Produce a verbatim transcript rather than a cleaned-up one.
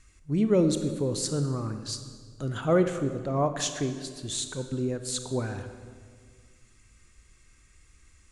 We rose before sunrise and hurried through the dark streets to Skobeliev Square.